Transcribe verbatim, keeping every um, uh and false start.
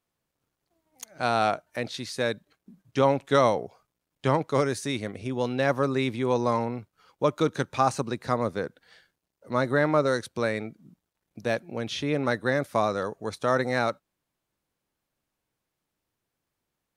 uh, and she said, don't go. Don't go to see him. He will never leave you alone. What good could possibly come of it? My grandmother explained that when she and my grandfather were starting out